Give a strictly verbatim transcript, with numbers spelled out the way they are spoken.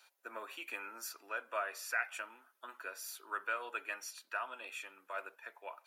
The Mohicans, led by Sachem Uncas, rebelled against domination by the Pequot.